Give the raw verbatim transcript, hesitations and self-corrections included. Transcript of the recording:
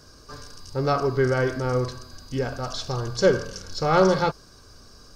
and that would be rate mode. Yeah, that's fine too. So I only have